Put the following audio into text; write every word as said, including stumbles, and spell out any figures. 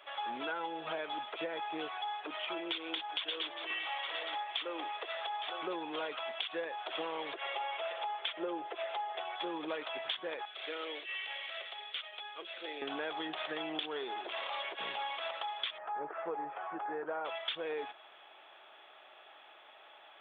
And I don't have a jacket. What you need to do? Flew, flew like the jet zone. Flew, flew like the set zone. I'm seeing everything red. And for the shit that I pledged.